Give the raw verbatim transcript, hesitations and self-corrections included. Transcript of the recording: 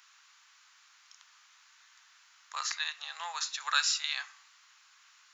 последние новости в россии